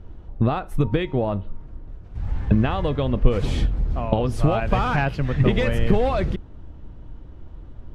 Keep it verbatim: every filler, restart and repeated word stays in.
That's the big one. And now they'll go on the push. Oh, oh and swap back. Catch him with the he gets wave. Caught again.